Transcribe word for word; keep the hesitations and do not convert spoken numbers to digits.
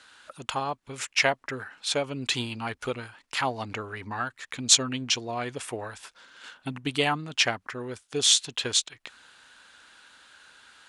At the top of chapter seventeen I put a calendar remark concerning July the fourth, and began the chapter with this statistic.